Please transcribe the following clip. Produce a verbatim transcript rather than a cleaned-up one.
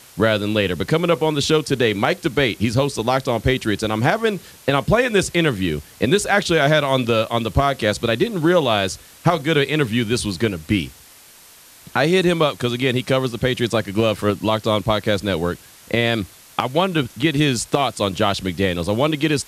rather than later. But coming up on the show today, Mike D'Abate. He's host of Locked On Patriots, and I'm having and I'm playing this interview. And this actually I had on the on the podcast, but I didn't realize how good an interview this was going to be. I hit him up because again he covers the Patriots like a glove for Locked On Podcast Network, and I wanted to get his thoughts on Josh McDaniels. I wanted to get his